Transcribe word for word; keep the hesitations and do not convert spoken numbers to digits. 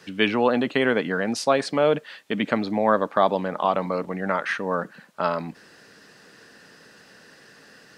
visual indicator that you're in slice mode. It becomes more of a problem in auto mode when you're not sure um,